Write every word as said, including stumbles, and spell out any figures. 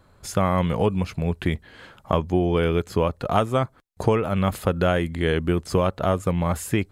עשה מאוד משמעותי עבור רצועת עזה. כל ענף הדייג ברצועת עזה מעסיק